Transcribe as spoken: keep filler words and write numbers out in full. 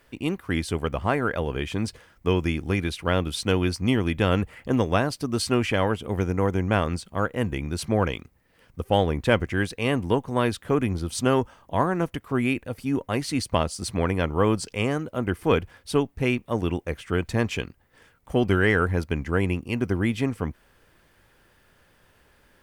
increase over the higher elevations, though the latest round of snow is nearly done and the last of the snow showers over the northern mountains are ending this morning. The falling temperatures and localized coatings of snow are enough to create a few icy spots this morning on roads and underfoot, so pay a little extra attention. Colder air has been draining into the region from